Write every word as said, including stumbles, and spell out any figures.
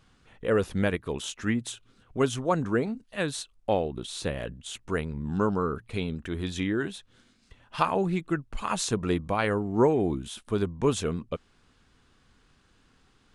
Arithmetical Streets was wondering, as all the sad spring murmur came to his ears, how he could possibly buy a rose for the bosom of